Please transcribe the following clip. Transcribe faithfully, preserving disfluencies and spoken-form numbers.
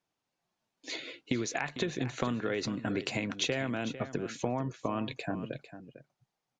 He was active in fundraising and became chairman of the Reform Fund Canada.